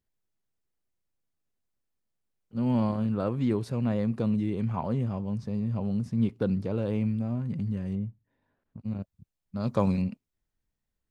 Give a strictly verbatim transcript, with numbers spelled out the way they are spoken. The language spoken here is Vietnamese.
Đúng rồi, lỡ ví dụ sau này em cần gì em hỏi thì họ vẫn sẽ họ vẫn sẽ nhiệt tình trả lời em đó, vậy vậy. Đúng rồi. Nó còn